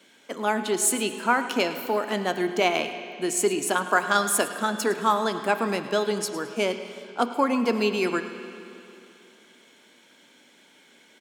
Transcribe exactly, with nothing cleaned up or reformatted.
Largest city, Kharkiv, for another day. The city's opera house, a concert hall, and government buildings were hit, according to media reports.